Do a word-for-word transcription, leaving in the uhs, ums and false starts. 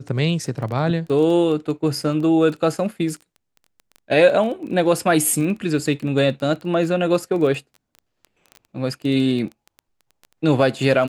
também? Você trabalha? Tô, tô cursando educação física. É, é um negócio mais simples, eu sei que não ganha tanto, mas é um negócio que eu gosto. Um negócio que não vai te gerar